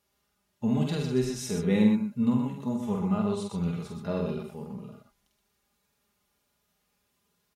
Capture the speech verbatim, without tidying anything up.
o muchas veces se ven no muy conformados con el resultado de la fórmula.